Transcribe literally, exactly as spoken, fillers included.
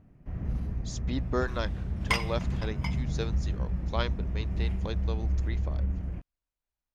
Speed burn nine. Turn left heading two seven zero. Climb and maintain flight level three five.